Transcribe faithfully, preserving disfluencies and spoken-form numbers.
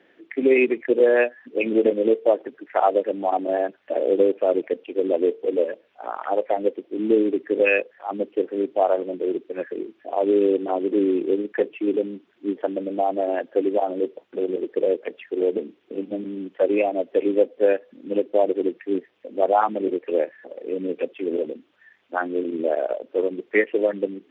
கீழே இருக்கிற எங்களுடைய நிலைப்பாட்டுக்கு சாதகமான இடதுசாரி கட்சிகள், அதே போல அரசாங்கத்துக்கு உள்ளே இருக்கிற அமைச்சர்கள், பாராளுமன்ற உறுப்பினர்கள், அது மாதிரி எதிர்கட்சியிலும் இது சம்பந்தமான தெளிவான நிலைப்பாடுகள் இருக்கிற கட்சிகளோடும் இன்னும் சரியான தெளிவற்ற நிலைப்பாடுகளுக்கு வராமல் இருக்கிற ஏனைய கட்சிகளோடும் நாங்கள் தொடர்ந்து பேச வேண்டும்